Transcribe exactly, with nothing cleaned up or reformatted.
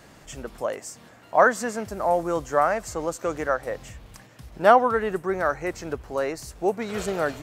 into place. Ours isn't an all-wheel drive, so let's go get our hitch. Now we're ready to bring our hitch into place. We'll be using our